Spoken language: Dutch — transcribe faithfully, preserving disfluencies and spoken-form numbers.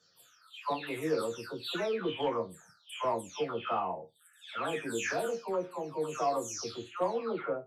van de Heer, dat is een tweede vorm van tongentaal. En dan heb je de derde soort van tongentaal, dat is de persoonlijke